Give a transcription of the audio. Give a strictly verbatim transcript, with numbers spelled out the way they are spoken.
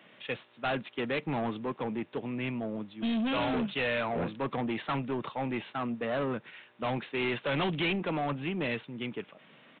Festival du Québec, mais on se bat contre des tournées mondiaux. Mm-hmm. Donc, euh, on ouais. se bat contre des centres Vidéotron, des centres Bell. Donc, c'est, c'est un autre game, comme on dit, mais c'est une game qui est le fun.